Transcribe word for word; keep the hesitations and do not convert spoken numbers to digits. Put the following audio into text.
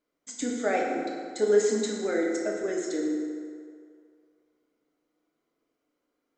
Too frightened to listen to words of wisdom.